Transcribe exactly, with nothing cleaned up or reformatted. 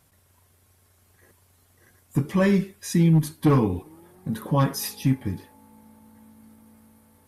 The play seemed dull and quite stupid.